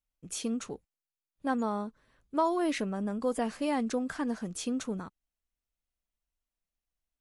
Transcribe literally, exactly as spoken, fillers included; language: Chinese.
清楚。那么，猫为什么能够在黑暗中看得很清楚呢？